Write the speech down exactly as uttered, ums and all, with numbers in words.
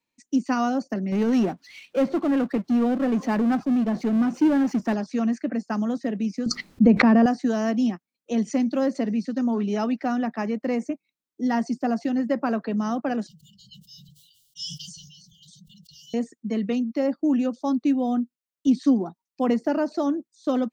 y sábado hasta el mediodía. Esto con el objetivo de realizar una fumigación masiva en las instalaciones que prestamos los servicios de cara a la ciudadanía. El Centro de Servicios de Movilidad ubicado en la calle trece, las instalaciones de palo quemado para los del veinte de julio, Fontibón y Suba. Por esta razón, solo